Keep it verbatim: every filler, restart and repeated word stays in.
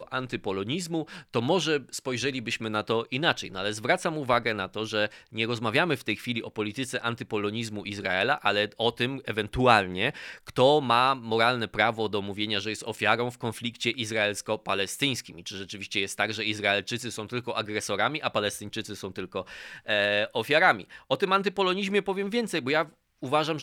antypolonizmu, to może spojrzelibyśmy na to inaczej. No ale zwracam uwagę na to, że nie rozmawiamy w tej chwili o polityce antypolonizmu Izraela, ale o tym ewentualnie, kto ma moralne prawo do mówienia, że jest ofiarą w konflikcie izraelsko-palestyńskim i czy rzeczywiście jest tak, że Izraelczycy są tylko agresorami, a Palestyńczycy są tylko e, ofiarami. O tym antypolonizmie powiem więcej, bo ja uważam,